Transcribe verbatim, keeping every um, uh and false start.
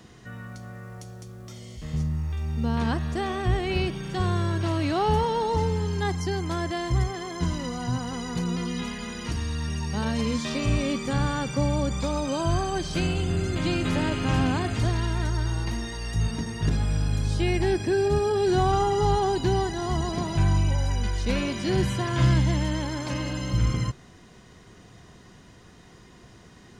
待っていたのよ夏までは愛したことを信じたかったシルクロードの地図さえ